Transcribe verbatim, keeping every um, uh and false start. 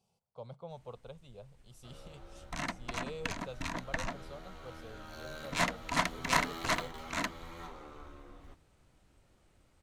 comes como por tres días. Y si, si, eres, o sea, si son varias personas, pues se divide en